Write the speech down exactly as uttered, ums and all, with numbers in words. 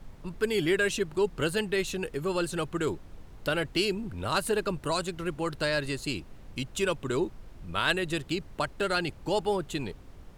Company లీడర్షిప్కు presentation ఇవ్వవలసినప్పుడు తన team నాసిరకం project report తయారుచేసి ఇచ్చినప్పుడు మేనేజర్కి పట్టరాని కోపం వచ్చింది.